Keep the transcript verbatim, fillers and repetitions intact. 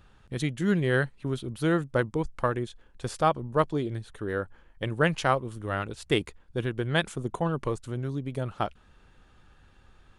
As he drew near, he was observed by both parties to stop abruptly in his career and wrench out of the ground a stake that had been meant for the corner post of a newly begun hut.